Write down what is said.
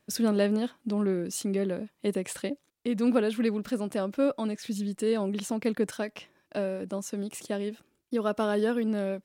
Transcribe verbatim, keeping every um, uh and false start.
Souviens de l'avenir, dont le single est extrait. Et donc voilà, je voulais vous le présenter un peu en exclusivité, en glissant quelques tracks euh, dans ce mix qui arrive. Il y aura par ailleurs une